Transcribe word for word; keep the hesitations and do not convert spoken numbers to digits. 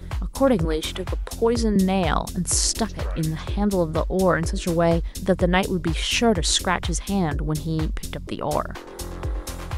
Accordingly, she took a poisoned nail and stuck it in the handle of the oar in such a way that the knight would be sure to scratch his hand when he picked up the oar.